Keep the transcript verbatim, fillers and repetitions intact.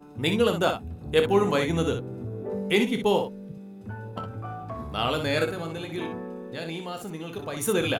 നിങ്ങൾ എന്താ എപ്പോഴും വൈകുന്നത്? എനിക്കിപ്പോ നാളെ നേരത്തെ വന്നില്ലെങ്കിൽ ഞാൻ ഈ മാസം നിങ്ങൾക്ക് പൈസ തരില്ല.